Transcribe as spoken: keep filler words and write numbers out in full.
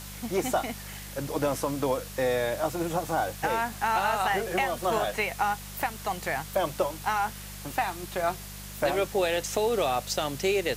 Gissa. Och den som då, eh, alltså så här, hej. Ja, ja, ah, så här. Hur, hur en, två, tre, ja, femton tror jag. femton? Ja, fem tror jag. Fem. Det beror på, är det ett photo-app samtidigt?